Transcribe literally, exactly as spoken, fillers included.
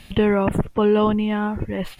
of Polonia, Resp.